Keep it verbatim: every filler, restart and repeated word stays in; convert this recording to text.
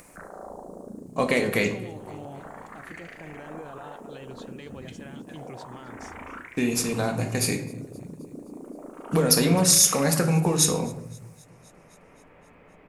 Ok, ok. Entonces, como, como África es tan grande, da la, la ilusión de que podría ser a- incluso más. Sí, sí, la verdad es que sí. Bueno, seguimos con este concurso.